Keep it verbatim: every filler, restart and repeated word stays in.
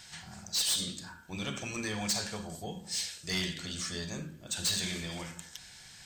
싶습니다. 오늘은 본문 내용을 살펴보고 내일 그 이후에는 전체적인 내용을